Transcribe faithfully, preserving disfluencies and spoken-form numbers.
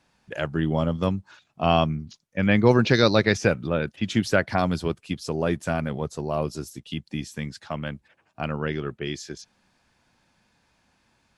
every one of them. Um, and then go over and check out, like I said, T Troops dot com is what keeps the lights on and what allows us to keep these things coming on a regular basis.